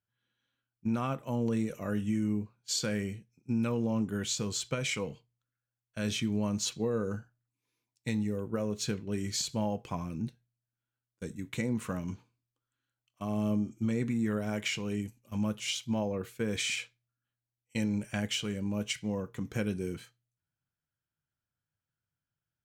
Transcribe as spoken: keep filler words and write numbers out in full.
not only are you, say, no longer so special as you once were in your relatively small pond that you came from, um, maybe you're actually a much smaller fish in actually a much more competitive